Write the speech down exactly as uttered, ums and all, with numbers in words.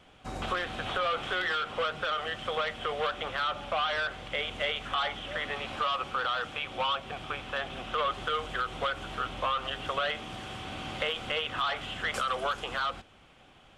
Police to two oh two, your request out of Mutual Lakes to a working house fire, eight eight High Street in East Rutherford. I repeat, Wallington Police Engine two oh two, your request is to respond Mutual Aid, eight eight High Street on a working house.